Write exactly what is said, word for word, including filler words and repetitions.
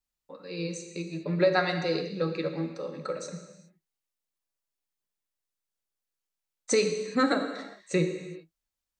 Es, eh, completamente lo quiero con todo mi corazón. Sí, sí.